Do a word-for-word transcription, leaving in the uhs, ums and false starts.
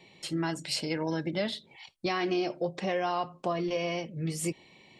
Geçilmez bir şehir olabilir. Yani opera, bale, müzik